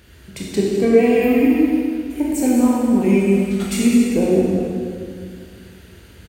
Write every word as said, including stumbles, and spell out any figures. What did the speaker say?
To Tipperary, it's a long way to go.